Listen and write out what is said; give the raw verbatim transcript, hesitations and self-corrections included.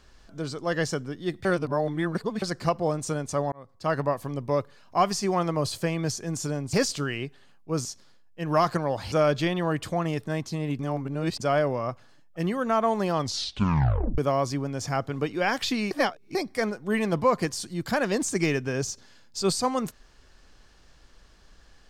There's, like I said, the, you compare the Rome miracle. There's a couple incidents I want to talk about from the book. Obviously, one of the most famous incidents in history was in rock and roll. Uh, January twentieth, nineteen eighty, in Iowa. And you were not only on with Ozzy when this happened, but you actually, yeah, I think in reading the book, it's you kind of instigated this. So someone